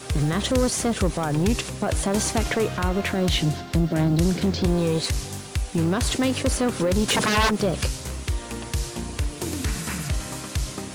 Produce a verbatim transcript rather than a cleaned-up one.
The matter was settled by a mute but satisfactory arbitration, and Brandon continued, "You must make yourself ready to go on deck."